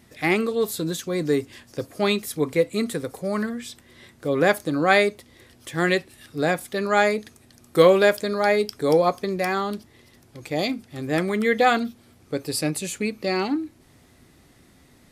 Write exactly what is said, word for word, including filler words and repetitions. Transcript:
angles, so this way the, the points will get into the corners. Go left and right, turn it left and right, go left and right, go up and down. Okay, and then when you're done, put the sensor sweep down.